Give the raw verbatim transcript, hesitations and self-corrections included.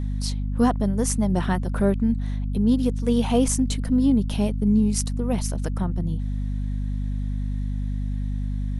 who had been listening behind the curtain, immediately hastened to communicate the news to the rest of the company.